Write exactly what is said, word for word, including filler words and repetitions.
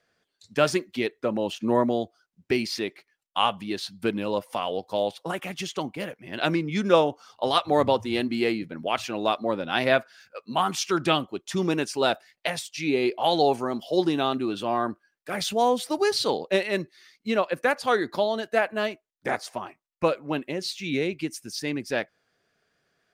doesn't get the most normal, basic, obvious vanilla foul calls. Like, I just don't get it, man. I mean, you know a lot more about the N B A. You've been watching a lot more than I have. Monster dunk with two minutes left. S G A all over him, holding onto his arm. Guy swallows the whistle. And, and, you know, if that's how you're calling it that night, that's fine. But when S G A gets the same exact